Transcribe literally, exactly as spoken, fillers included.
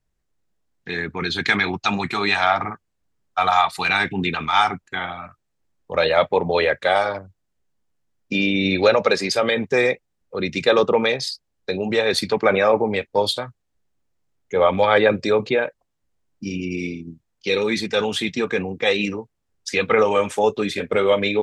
Eh, por eso es que me gusta mucho viajar a las afueras de Cundinamarca, por allá por Boyacá. Y bueno, precisamente ahorita el otro mes tengo un viajecito planeado con mi esposa, que vamos allá a Antioquia y quiero visitar un sitio que nunca he ido. Siempre lo veo en foto y siempre veo amigos